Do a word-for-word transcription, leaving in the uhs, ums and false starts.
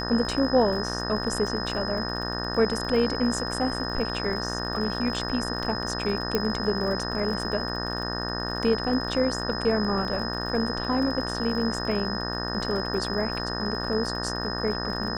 when the two walls opposite each other were displayed in successive pictures on a huge piece of tapestry given to the lords by Elizabeth, the adventures of the Armada from the time of its leaving Spain until it was wrecked on the coasts of Great Britain.